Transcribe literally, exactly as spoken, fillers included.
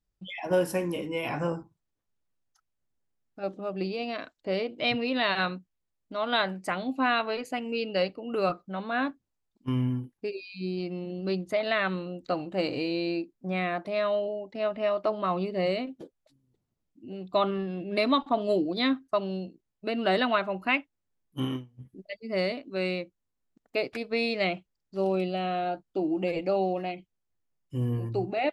Nhẹ thôi, xanh nhẹ nhẹ thôi. Hợp hợp lý anh ạ. Thế em nghĩ là nó là trắng pha với xanh min đấy cũng được, nó mát. Ừ. Thì mình sẽ làm tổng thể nhà theo theo theo tông màu như thế. Ừ, còn nếu mà phòng ngủ nhá, phòng bên đấy là ngoài phòng khách Ừ. là như thế, về kệ tivi này, rồi là tủ để đồ này, Ừ. tủ bếp